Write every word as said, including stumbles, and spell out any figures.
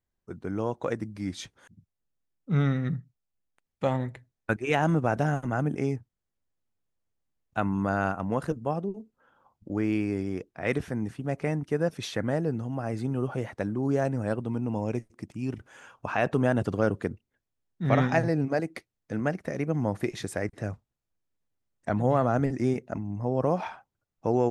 اللي هو قائد الجيش. امم فاهمك. فجه يا عم بعدها قام عامل ايه، اما قام واخد بعضه وعرف ان في مكان كده في الشمال ان هم عايزين يروحوا يحتلوه يعني، وهياخدوا منه موارد كتير وحياتهم يعني هتتغير وكده. فراح قال امم للملك، الملك تقريبا ما وافقش ساعتها. قام هو قام عامل ايه، قام هو راح هو